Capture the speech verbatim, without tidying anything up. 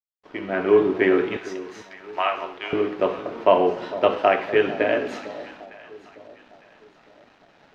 in mijn ogen veel inzicht. Maar natuurlijk, dat, dat, dat ga ik veel tijd